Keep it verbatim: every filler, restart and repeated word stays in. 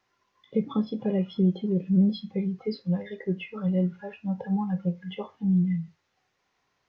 Les principales activités de la municipalité sont l'agriculture et l'élevage, notamment l'agriculture familiale.